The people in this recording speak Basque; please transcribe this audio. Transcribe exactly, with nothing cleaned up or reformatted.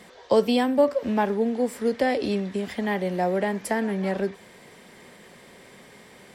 Odhiambok marbungu fruta indigenaren laborantzan oinarritua da.